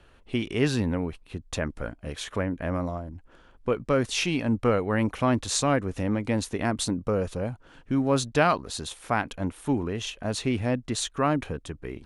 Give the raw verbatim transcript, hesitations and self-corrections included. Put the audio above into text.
"He is in a wicked temper," exclaimed Emmeline. But both she and Bert were inclined to side with him against the absent Bertha, who was doubtless as fat and foolish as he had described her to be.